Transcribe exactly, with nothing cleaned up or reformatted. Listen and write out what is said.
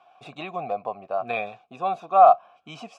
일 군 멤버입니다. 네. 이 선수가 이십